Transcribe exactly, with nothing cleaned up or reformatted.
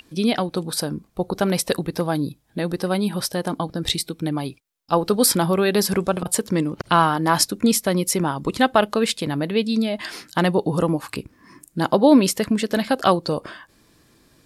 Jedině autobusem, pokud tam nejste ubytovaní. Neubytovaní hosté tam autem přístup nemají. Autobus nahoru jede zhruba dvacet minut a nástupní stanici má buď na parkovišti na Medvědíně, anebo u Hromovky. Na obou místech můžete nechat auto.